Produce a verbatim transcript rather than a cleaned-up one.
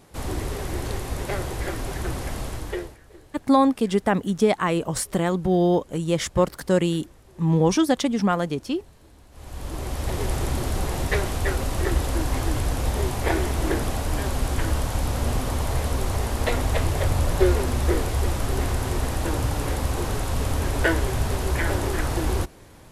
Triatlon, keďže tam ide aj o streľbu, je šport, ktorý môžu začať už malé deti?